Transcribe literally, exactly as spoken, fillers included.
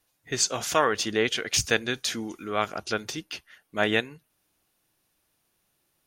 His authority later extended to Loire-Atlantique, Mayenne.